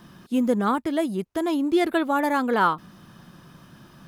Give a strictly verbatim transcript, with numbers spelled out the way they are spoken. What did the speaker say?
இந்த நாட்டுல இத்தன இந்தியர்கள் வாழுறாங்களா!